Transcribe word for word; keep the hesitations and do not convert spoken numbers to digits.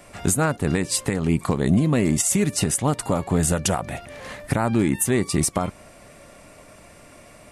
Znate već te likove, njima je i sirće slatko ako je za džabe. Kradu i cveće iz parka.